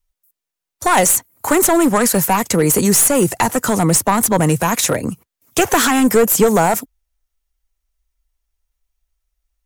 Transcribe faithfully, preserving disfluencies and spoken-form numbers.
Plus, Quince only works with factories that use safe, ethical, and responsible manufacturing. Get the high-end goods you'll love